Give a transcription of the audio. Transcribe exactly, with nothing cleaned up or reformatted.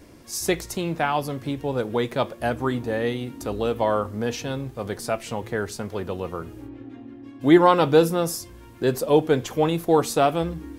sixteen thousand people that wake up every day to live our mission of exceptional care simply delivered. We run a business that's open twenty-four seven,